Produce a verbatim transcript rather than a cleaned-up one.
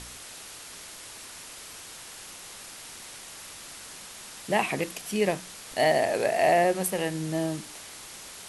لا، حاجات كتيرة. آه، آه، مثلا